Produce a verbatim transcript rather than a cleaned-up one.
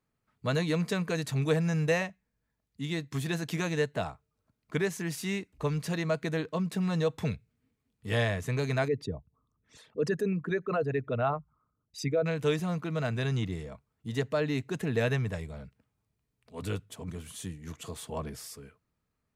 만약에 영장까지 청구했는데 이게 부실해서 기각이 됐다. 그랬을 시 검찰이 맞게 될 엄청난 여풍. 예, 생각이 나겠죠. 어쨌든 그랬거나 저랬거나 시간을 더 이상은 끌면 안 되는 일이에요. 이제 빨리 끝을 내야 됩니다. 이건. 어제 정 교수 씨 육 차 소환했어요.